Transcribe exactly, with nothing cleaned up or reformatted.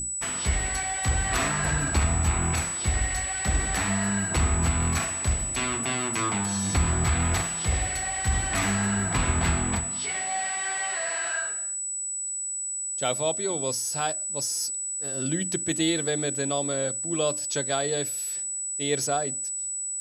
Ciao Fabio, was, was äh, läutet bei dir, wenn man den Namen Bulat Tshagayev dir sagt?